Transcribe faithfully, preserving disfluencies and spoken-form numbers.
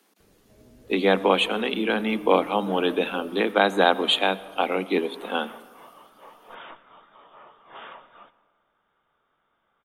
دگرباشان ایرانی بارها مورد حمله و ضرب و شتم قرار گرفته‌اند.